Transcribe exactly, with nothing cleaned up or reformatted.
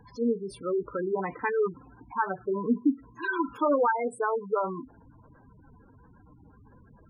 This is just really pretty, and I kind of have a thing for Y S Ls. Um,